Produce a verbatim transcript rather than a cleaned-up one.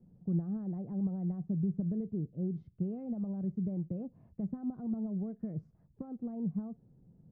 Unahan ay ang mga nasa disability, aged care na mga residente kasama ang mga workers, frontline health